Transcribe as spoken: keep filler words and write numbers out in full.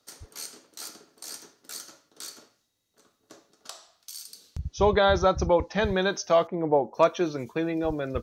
So guys, that's about ten minutes talking about clutches and cleaning them and the